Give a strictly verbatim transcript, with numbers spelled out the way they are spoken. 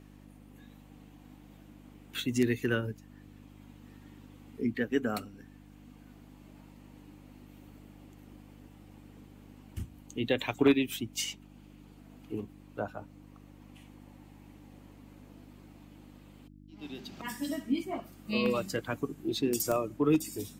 ফ্রিজে রেখে দেওয়া হয়েছে, এইটাকে দেওয়া হবে। এইটা ঠাকুরেরই ফ্রিজ রাখা। ও আচ্ছা, ঠাকুর এসে পুরোহিত